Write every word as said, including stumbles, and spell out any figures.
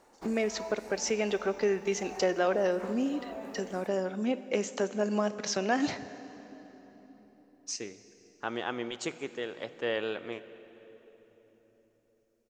Me super persiguen, yo creo que dicen, ya es la hora de dormir, ya es la hora de dormir, esta es la almohada personal. Sí. A mí, a mí mi chiquitil, este, el, mi